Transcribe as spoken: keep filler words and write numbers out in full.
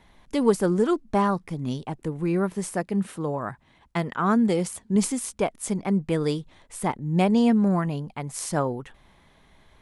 There was a little balcony at the rear of the second floor, and on this Missus Stetson and Billy sat many a morning and sewed.